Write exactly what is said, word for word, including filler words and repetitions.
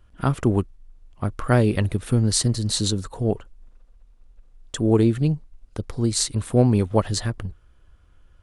Afterward, I pray and confirm the sentences of the court. Toward evening, the police inform me of what has happened.